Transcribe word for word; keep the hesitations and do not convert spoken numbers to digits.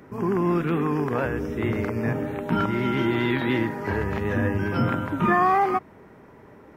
පුරුවසින ජීවිතයයි